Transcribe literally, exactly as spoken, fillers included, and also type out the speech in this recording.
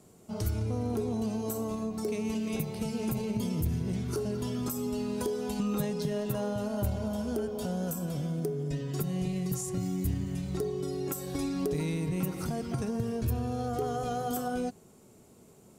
के लिखे खत मैं जलाता ऐसे तेरे खत